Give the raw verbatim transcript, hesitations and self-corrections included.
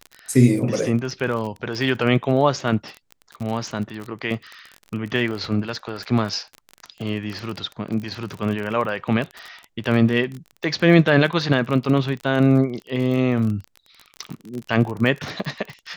Sí, hombre. distintos, pero, pero sí, yo también como bastante, como bastante. Yo creo que, lo que te digo, son de las cosas que más eh, disfruto, es cu- disfruto cuando llega la hora de comer y también de, de experimentar en la cocina. De pronto no soy tan, eh, tan gourmet,